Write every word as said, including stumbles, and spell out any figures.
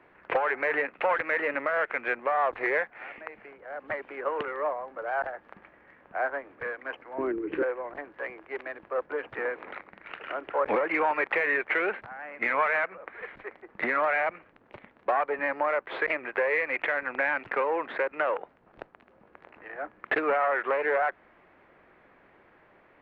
Forty million, forty million Americans involved here. I may be, I may be wholly wrong, but I, I think uh, Mister Warren was really on anything and give me any publicity. Unfortunately. Well, you want me to tell you the truth? You know what happened? You know what happened? Bobby and them went up to see him today, and he turned them down cold and said no. Yeah. Two hours later, I